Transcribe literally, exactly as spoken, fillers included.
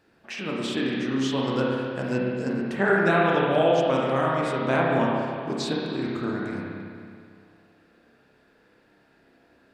Of the city of Jerusalem and the, and, the, and the tearing down of the walls by the armies of Babylon would simply occur again.